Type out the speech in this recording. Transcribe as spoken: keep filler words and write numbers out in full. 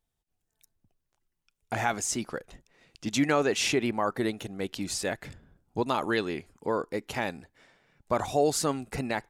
I have a secret. Did you know that shitty marketing can make you sick? Well, not really, or it can. But wholesome, connected